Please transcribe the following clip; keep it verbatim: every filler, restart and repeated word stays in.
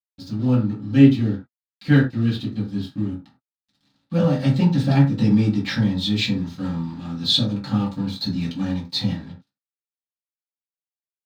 It's the one major characteristic of this group. Well, I, I think the fact that they made the transition from uh, the Southern Conference to the Atlantic ten